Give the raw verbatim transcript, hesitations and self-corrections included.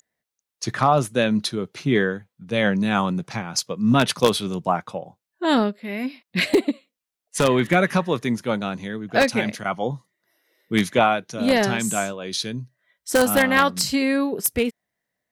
to cause them to appear there now in the past, but much closer to the black hole. Oh, okay. So we've got a couple of things going on here. We've got okay. time travel. We've got uh, yes. time dilation. So is there um, now two space